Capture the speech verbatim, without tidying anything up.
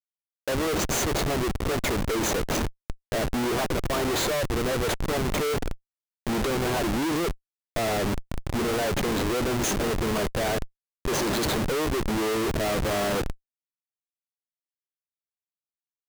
Everest six hundred Printer Basics. Uh, if you happen to find yourself with an Everest printer, you don't know how to use it, um, you don't know how to change ribbons, anything like that, this is just an overview of uh,